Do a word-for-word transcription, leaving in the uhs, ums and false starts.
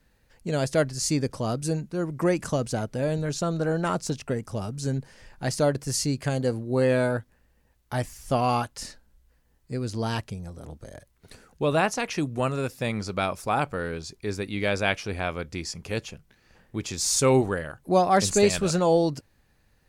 you know, I started to see the clubs, and there are great clubs out there, and there's some that are not such great clubs. And I started to see kind of where I thought it was lacking a little bit. Well, that's actually one of the things about Flappers is that you guys actually have a decent kitchen, which is so rare. Well, our space was an old